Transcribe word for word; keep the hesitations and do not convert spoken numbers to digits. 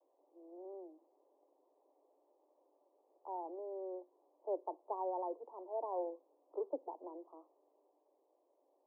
อืมเอ่อมีเหตุปัจจัยอะไรที่ทำให้เรารู้สึกแบบนั้นคะ